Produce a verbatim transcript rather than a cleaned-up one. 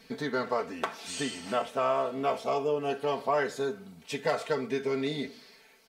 Ti ben pa di, di, nashta, nashta dhe unë kam fare se që ka shkam detoni,